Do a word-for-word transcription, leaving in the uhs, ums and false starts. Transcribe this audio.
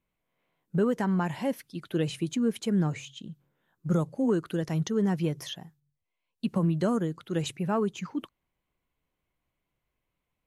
Były tam marchewki, które świeciły w ciemności, brokuły, które tańczyły na wietrze i pomidory, które śpiewały cichutko.